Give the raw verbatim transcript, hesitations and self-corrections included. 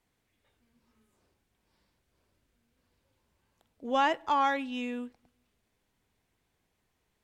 What are you